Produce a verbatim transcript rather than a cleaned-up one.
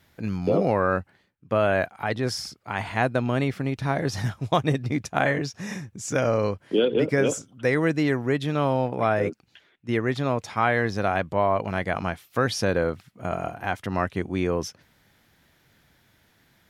and more. Yep. But I just, I had the money for new tires and I wanted new tires. So, yeah, yeah, because yeah. they were the original, like the original tires that I bought when I got my first set of uh, aftermarket wheels.